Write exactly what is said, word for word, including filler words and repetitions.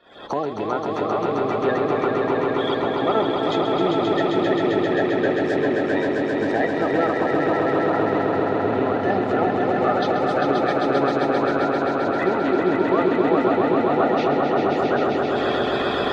قائد جماعة الفطار مرة بيكتشف فساعتها بيعرف من وقتها الفرعون تفكر على شخص عامل الحسن